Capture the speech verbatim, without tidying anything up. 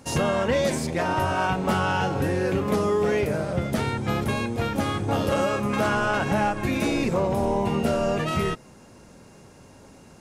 Sunny sky, my little Maria. I love my happy home, the